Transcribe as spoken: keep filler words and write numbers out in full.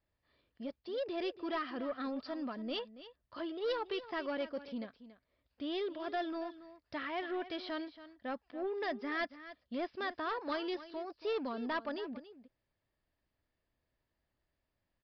यति धेरै कुराहरू आउँछन् भन्ने कहिल्यै अपेक्षा गरेको थिइन। तेल बदल्नु, टायर रोटेसन र पूर्ण जाँच, यसमा त मैले सोचे भन्दा पनि